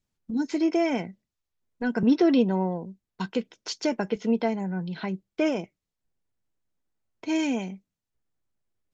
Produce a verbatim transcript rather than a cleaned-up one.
お祭りで、なんか緑のバケツ、ちっちゃいバケツみたいなのに入って、で、